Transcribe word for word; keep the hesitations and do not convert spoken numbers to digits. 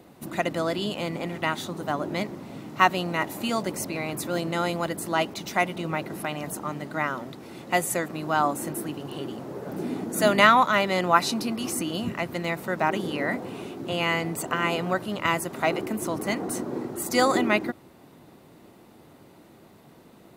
credibility in international development, having that field experience, really knowing what it's like to try to do microfinance on the ground, has served me well since leaving Haiti. So now I'm in Washington, D C I've been there for about a year, and I am working as a private consultant, still in micro